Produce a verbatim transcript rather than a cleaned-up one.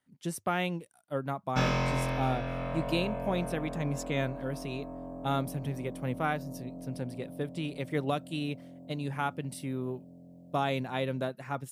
just buying or not buying, just uh, you gain points every time you scan a receipt. Um, sometimes you get twenty-five, sometimes you get fifty. If you're lucky and you happen to buy an item that happens